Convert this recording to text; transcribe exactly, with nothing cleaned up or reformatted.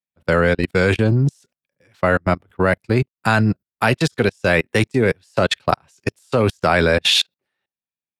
their early versions, if I remember correctly. And I just got to say, they do it with such class. It's so stylish.